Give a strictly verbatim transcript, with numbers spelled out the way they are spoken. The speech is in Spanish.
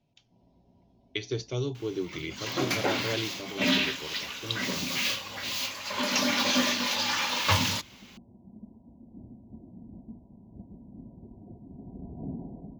Este estado puede utilizarse para realizar la teleportación cuántica.